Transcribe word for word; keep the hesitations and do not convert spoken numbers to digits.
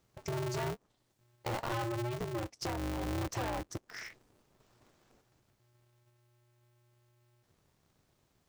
döneceğim. E, ağlamayı da bırakacağım. Yani yeter artık.